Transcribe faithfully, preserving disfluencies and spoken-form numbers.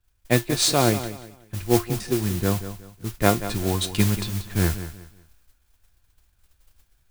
Edgar sighed, and walking to the window, looked out towards Gimmerton Kirk.